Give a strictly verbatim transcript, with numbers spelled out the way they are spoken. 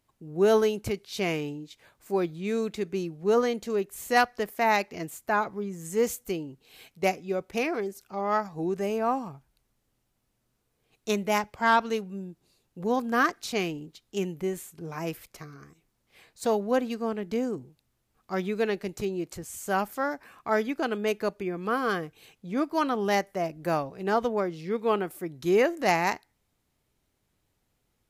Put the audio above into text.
willing to change, for you to be willing to accept the fact and stop resisting that your parents are who they are. And that probably will not change in this lifetime. So what are you going to do? Are you going to continue to suffer? Or are you going to make up your mind? You're going to let that go. In other words, you're going to forgive that.